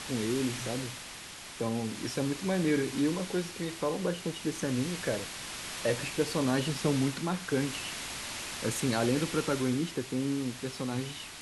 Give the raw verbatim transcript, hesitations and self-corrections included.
com ele, sabe? Então, isso é muito maneiro. E uma coisa que me falam bastante desse anime, cara, é que os personagens são muito marcantes. Assim, além do protagonista, tem personagens